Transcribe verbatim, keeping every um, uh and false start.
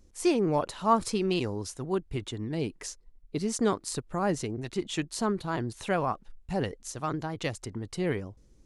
Seeing what hearty meals the wood pigeon makes, it is not surprising that it should sometimes throw up pellets of undigested material.